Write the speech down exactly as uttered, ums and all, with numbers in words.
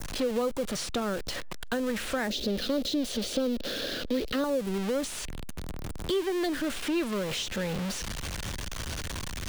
He awoke with a start, unrefreshed and conscious of some reality worse even than her feverish dreams.